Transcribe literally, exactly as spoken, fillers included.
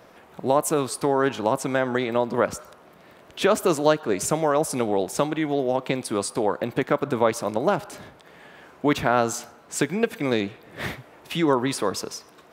Lots of storage, lots of memory, and all the rest. Just as likely, somewhere else in the world, somebody will walk into a store and pick up a device on the left, which has significantly fewer resources.